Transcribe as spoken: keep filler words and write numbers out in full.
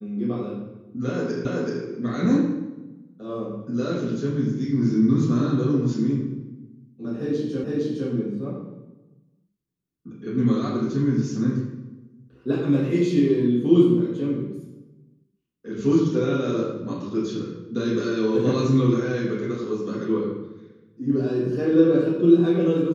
نجي بعدها. لا لا لا لا، معانا. اه. لا في الشامبيونز ليج مش نونس معانا بقاله موسمين. ما لحقش تشام- ما لحقش تشامبيونز صح؟ يا ابني ما لعب الشامبيونز السنه دي. لا ما لحقش الفوز بتاع تشامبيونز. الفوز بتاع لا لا لا ما اعتقدش، لا ده يبقى والله العظيم لو لحقها يبقى كده خلاص بقى حلو قوي. يبقى تخيل الليفر اخد كل حاجه ناقص بس